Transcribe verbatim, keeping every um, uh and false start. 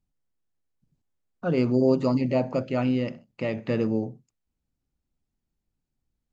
अरे वो Johnny Depp का क्या ही है, कैरेक्टर है वो।